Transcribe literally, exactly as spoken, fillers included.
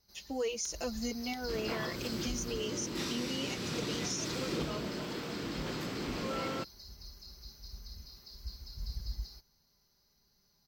voice of the narrator in Disney's Beauty and the Beast storybook.